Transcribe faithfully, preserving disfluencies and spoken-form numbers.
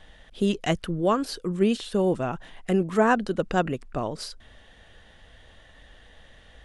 He at once reached over and grabbed the public pulse.